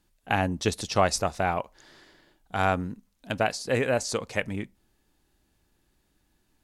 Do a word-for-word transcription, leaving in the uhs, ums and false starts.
and just to try stuff out. Um, and that's that's sort of kept me